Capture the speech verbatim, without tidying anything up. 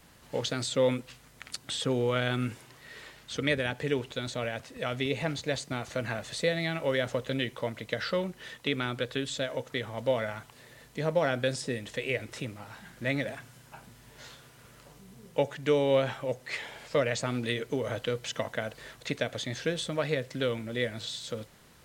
Och sen så, så, så meddelade piloten sa det att ja, vi är hemskt ledsna för den här förseningen och vi har fått en ny komplikation. Dimman har brett ut sig och vi har bara, vi har bara bensin för en timme längre. Och då och föreläsaren blir oerhört uppskakad och tittar på sin fru som var helt lugn och lerande, så